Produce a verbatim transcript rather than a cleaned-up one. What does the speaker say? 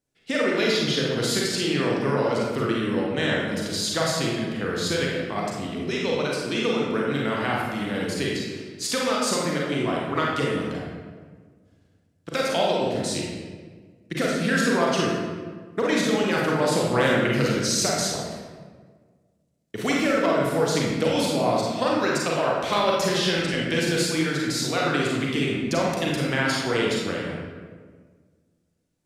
He had a relationship with a sixteen-year-old girl as a thirty-year-old man. It's disgusting and parasitic and ought to be illegal, but it's legal in Britain and now half of the United States. Still not something that we like. We're not gay with that. But that's all that we'll concede. Because here's the raw truth. Nobody's going after Russell Brand because of his sex life. If we cared about enforcing those laws, hundreds of our politicians and business leaders and celebrities would be getting dumped into mass graves right now.